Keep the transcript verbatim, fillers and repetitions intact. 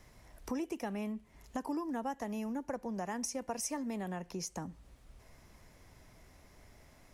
Políticament, la columna va tenir una preponderància parcialment anarquista.